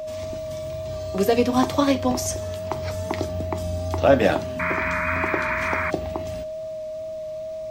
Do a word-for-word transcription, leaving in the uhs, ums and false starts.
Vous avez droit à trois réponses. Très bien.